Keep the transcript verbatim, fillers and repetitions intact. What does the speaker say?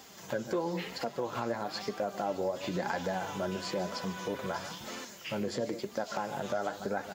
Tentu satu hal yang harus kita tahu bahwa tidak ada manusia yang sempurna. Manusia diciptakan antara laki-laki